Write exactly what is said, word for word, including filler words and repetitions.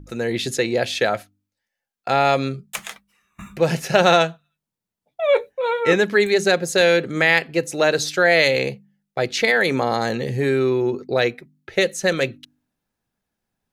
in there. You should say yes, chef. Um, but uh, in the previous episode, Matt gets led astray by Cherrymon, who like pits him against